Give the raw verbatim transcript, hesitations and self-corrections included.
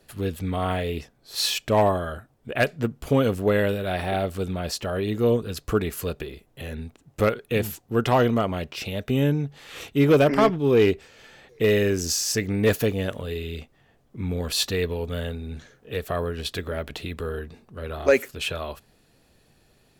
with my star, at the point of wear that I have with my Star Eagle, it's pretty flippy. And but if we're talking about my Champion Eagle, that probably is significantly more stable than if I were just to grab a T-Bird right off like, the shelf.